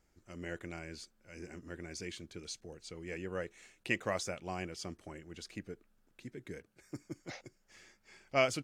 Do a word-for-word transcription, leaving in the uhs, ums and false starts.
Americanize uh, Americanization to the sport. So yeah, you're right. Can't cross that line at some point. We just keep it keep it good. uh, so